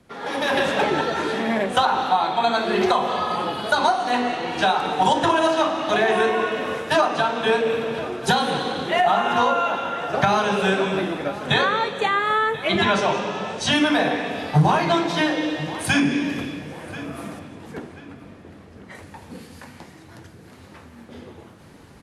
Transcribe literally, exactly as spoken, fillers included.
さあ、まあ、こんな感じでいくと、さあまずね、じゃあ踊ってもらいましょう。とりあえずではジャンルジャズ&ガールズでいってみましょう。チーム名 Why Don't You Two。